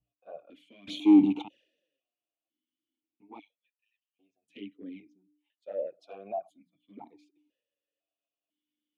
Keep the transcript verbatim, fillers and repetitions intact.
fast food, you can't well with takeaways. And so, so in that sense, I feel like it's